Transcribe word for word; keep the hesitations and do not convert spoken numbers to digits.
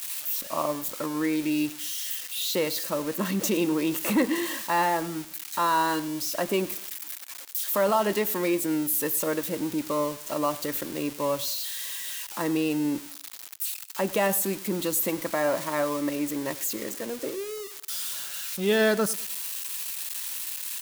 of a really shit COVID nineteen week. um, and I think for a lot of different reasons, it's sort of hitting people a lot differently. But I mean, I guess we can just think about how amazing next year is going to be. Yeah, that's